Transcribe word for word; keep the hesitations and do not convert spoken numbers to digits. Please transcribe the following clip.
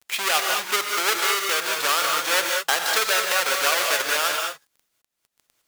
શિયાકુબ કે પોતે તેની જાણ મુજબ એમ્સ્ટરડેમમાં રજાઓ દરમિયાન